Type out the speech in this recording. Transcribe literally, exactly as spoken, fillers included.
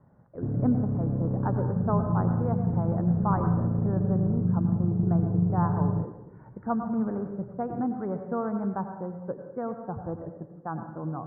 It was implicated as it was sold by G S K and Pfizer, two of the new company's major shareholders. The company released a statement reassuring investors but still suffered a substantial knock.